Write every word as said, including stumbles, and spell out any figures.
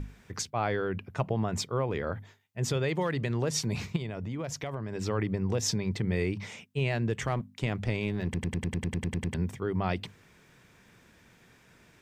expired a couple months earlier. And so they've already been listening. You know, the U S government has already been listening to me and the Trump campaign and, and through my